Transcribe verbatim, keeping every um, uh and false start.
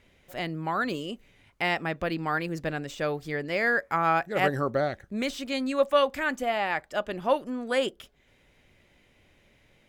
And Marnie, at my buddy Marnie, who's been on the show here and there. Uh, you gotta bring her back. Michigan U F O Contact up in Houghton Lake.